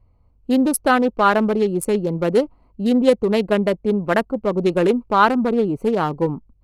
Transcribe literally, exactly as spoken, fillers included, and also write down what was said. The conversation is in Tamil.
இந்துஸ்தானி பாரம்பரிய இசை என்பது இந்திய துணைக் கண்டத்தின் வடக்குப் பகுதிகளின் பாரம்பரிய இசை ஆகும்.